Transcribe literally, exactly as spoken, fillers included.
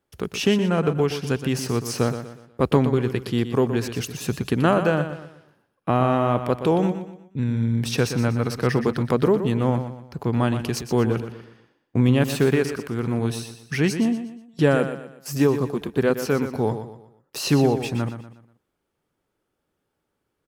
что вообще не надо больше записываться. Потом были такие проблески, что все-таки надо. А потом, сейчас я, наверное, расскажу об этом подробнее, но такой маленький спойлер. У меня все резко повернулось в жизни. Я сделал какую-то переоценку всего вообще